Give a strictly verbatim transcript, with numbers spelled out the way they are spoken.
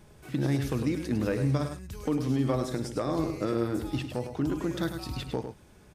Ich bin eigentlich verliebt in Reichenbach und für mich war das ganz klar, äh, ich brauche Kundenkontakt, ich brauche